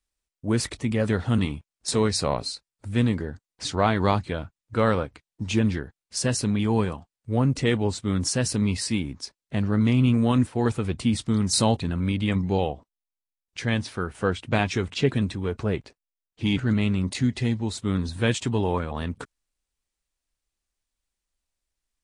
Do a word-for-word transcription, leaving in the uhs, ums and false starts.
Whisk together honey, soy sauce, vinegar, sriracha, garlic, ginger, sesame oil, one tablespoon sesame seeds, and remaining one fourth of a teaspoon salt in a medium bowl. Transfer first batch of chicken to a plate. Heat remaining two tablespoons vegetable oil and cook.